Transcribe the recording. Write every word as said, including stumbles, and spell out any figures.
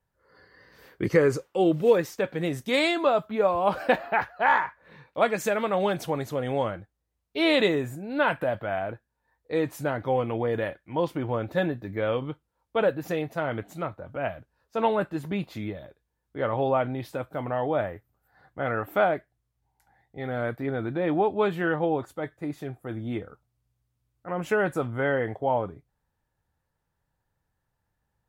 Because old boy's stepping his game up, y'all. Like I said, I'm going to win twenty twenty-one. It is not that bad. It's not going the way that most people intended to go, but at the same time, it's not that bad. So don't let this beat you yet. We got a whole lot of new stuff coming our way. Matter of fact, you know, at the end of the day, what was your whole expectation for the year? And I'm sure it's a varying quality.